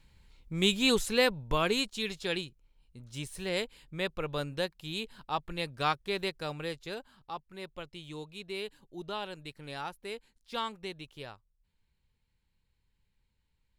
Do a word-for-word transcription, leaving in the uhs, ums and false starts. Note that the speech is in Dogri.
मिगी उसलै बड़ी चिढ़ चढ़ी जिसलै में प्रबंधक गी अपने गाह्कै दे कमरे च अपने प्रतियोगी दे उद्हारण दिक्खने आस्तै झांकदे दिक्खेआ।